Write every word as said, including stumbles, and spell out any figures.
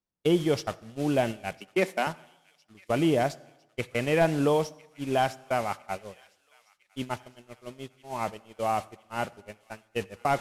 Ellos acumulan la riqueza, las plusvalías, que generan los y las trabajadoras. Y más o menos lo mismo ha venido a afirmar Rubén Sánchez de Paco,